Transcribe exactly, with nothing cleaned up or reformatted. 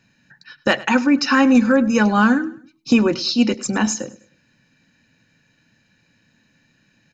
that every time he heard the alarm, he would heed its message.